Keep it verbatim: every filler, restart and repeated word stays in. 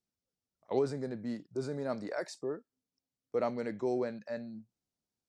I wasn't going to be, doesn't mean I'm the expert, but I'm going to go and, and